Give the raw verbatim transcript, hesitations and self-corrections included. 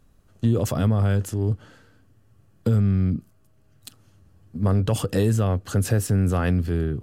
wie auf einmal halt so ähm, man doch Elsa Prinzessin sein will